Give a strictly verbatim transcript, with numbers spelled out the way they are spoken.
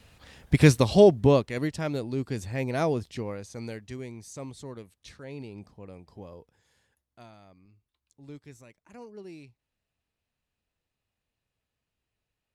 Because the whole book, every time that Luke is hanging out with Joruus and they're doing some sort of training, quote unquote, um, Luke is like, I don't really,